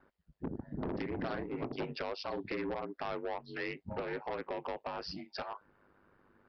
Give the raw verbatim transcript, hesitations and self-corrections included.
點解唔見咗筲箕灣大王里對開嗰個巴士站